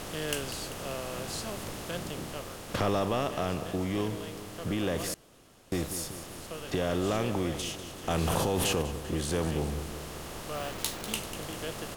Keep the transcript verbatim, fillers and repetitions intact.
is a self-venting cover. Calabar and Uyo be like states. Their language and culture resemble. But heat can be vented